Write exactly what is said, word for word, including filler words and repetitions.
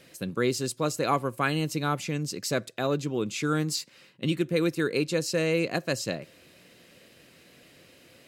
than braces. Plus, they offer financing options, accept eligible insurance, and you could pay with your H S A, F S A.